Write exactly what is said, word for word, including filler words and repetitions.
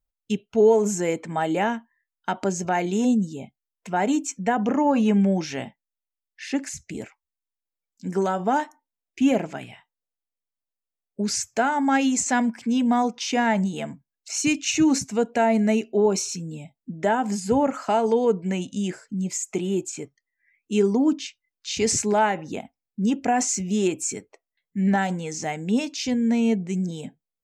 и ползает, моля о позволенье творить добро ему же. Шекспир. Глава первая. Уста мои сомкни молчанием, все чувства тайной осени, да взор холодный их не встретит, и луч тщеславья не просветит на незамеченные дни.